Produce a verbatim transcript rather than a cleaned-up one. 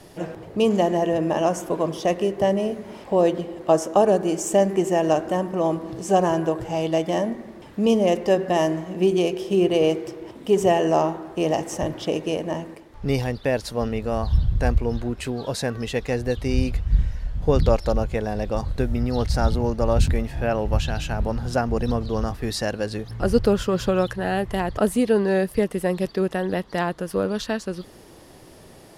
Minden erőmmel azt fogom segíteni, hogy az aradi Szent Gizella templom zarándokhely legyen, minél többen vigyék hírét Gizella életszentségének. Néhány perc van még a templom búcsú a Szent Mise kezdetéig. Hol tartanak jelenleg a több mint nyolcszáz oldalas könyv felolvasásában? Zámbori Magdolna a főszervező. Az utolsó soroknál, tehát az írónő fél tizenkettő után vette át az olvasást, az